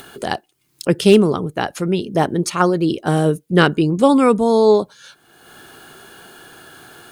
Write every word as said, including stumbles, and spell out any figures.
that, or came along with that for me, that mentality of not being vulnerable,